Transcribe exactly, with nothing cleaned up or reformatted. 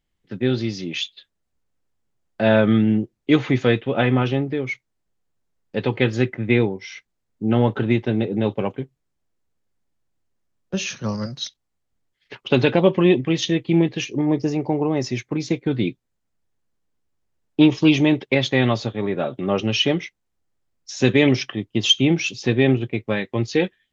de Deus existe, hum, eu fui feito à imagem de Deus. Então quer dizer que Deus não acredita ne- nele próprio? Mas realmente. Portanto, acaba por, por existir aqui muitas, muitas incongruências. Por isso é que eu digo, infelizmente, esta é a nossa realidade. Nós nascemos, sabemos que, que existimos, sabemos o que é que vai acontecer,